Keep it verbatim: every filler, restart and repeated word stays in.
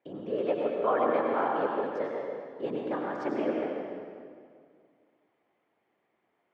ഇന്ത്യയിലെ ഫുട്ബോളിന്റെ ഭാവിയെക്കുറിച്ച് എനിക്ക് ആശങ്കയുണ്ട്.